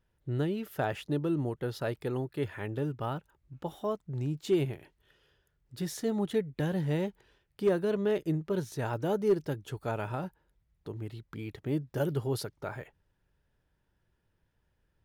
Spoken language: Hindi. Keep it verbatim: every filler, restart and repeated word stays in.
नई फ़ैशनेबल मोटरसाइकिलों के हैंडलबार बहुत नीचे हैं जिससे मुझे डर है कि अगर मैं इन पर ज़्यादा देर तक झुका रहा तो मेरी पीठ में दर्द हो सकता है।